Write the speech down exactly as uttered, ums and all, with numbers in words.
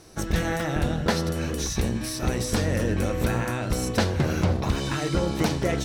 Past since I said a vast, but I don't think that